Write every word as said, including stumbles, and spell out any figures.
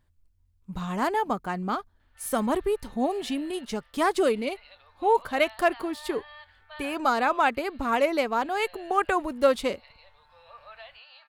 ભાડાના મકાનમાં સમર્પિત હોમ જિમની જગ્યા જોઈને હું ખરેખર ખુશ છું, તે મારા માટે ભાડે લેવાનો એક મોટો મુદ્દો છે.